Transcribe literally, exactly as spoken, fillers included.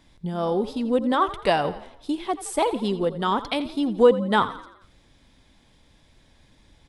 No, he would not go. He had said he would not, and he would not.